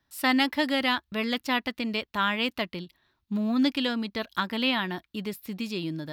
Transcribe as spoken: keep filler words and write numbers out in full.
സനഘഗര വെള്ളച്ചാട്ടത്തിന്റെ താഴേത്തട്ടിൽ മൂന്ന് കിലോമീറ്റർ അകലെയാണ് ഇത് സ്ഥിതി ചെയ്യുന്നത്.